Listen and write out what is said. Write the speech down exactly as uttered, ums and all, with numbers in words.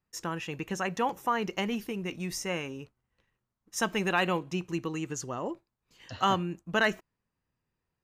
astonishing, because I don't find anything that you say something that I don't deeply believe as well. Um, but I